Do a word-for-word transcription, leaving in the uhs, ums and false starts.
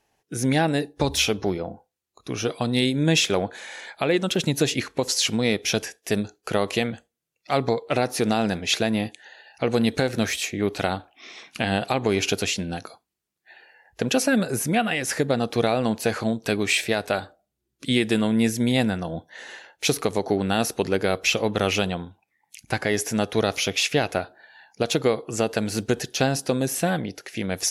zmiany potrzebują, którzy o niej myślą, ale jednocześnie coś ich powstrzymuje przed tym krokiem, albo racjonalne myślenie, albo niepewność jutra, albo jeszcze coś innego. Tymczasem zmiana jest chyba naturalną cechą tego świata i jedyną niezmienną. Wszystko wokół nas podlega przeobrażeniom. Taka jest natura wszechświata. Dlaczego zatem zbyt często my sami tkwimy w